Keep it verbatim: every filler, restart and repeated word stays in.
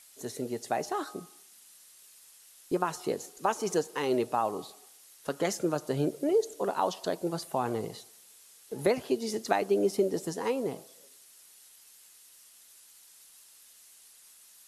Das sind hier zwei Sachen. Ja, was jetzt? Was ist das eine, Paulus? Vergessen, was da hinten ist oder ausstrecken, was vorne ist? Welche dieser zwei Dinge sind es das eine?